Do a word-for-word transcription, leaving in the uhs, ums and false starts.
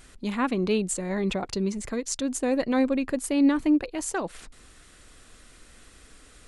You have indeed, sir, interrupted Missus Coates, stood so that nobody could see nothing but yourself.